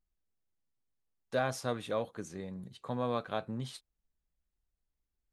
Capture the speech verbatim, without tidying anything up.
Das habe ich auch gesehen. Ich komme aber gerade nicht